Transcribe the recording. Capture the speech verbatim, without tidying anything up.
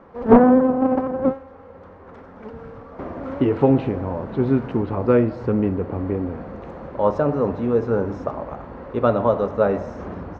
野蜂群哦，就是筑巢在神明的旁边的。哦，像这种机会是很少啦，一般的话都是在